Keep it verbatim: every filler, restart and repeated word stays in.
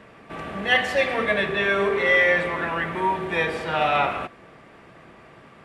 Next thing we're going to do is we're going to remove this uh,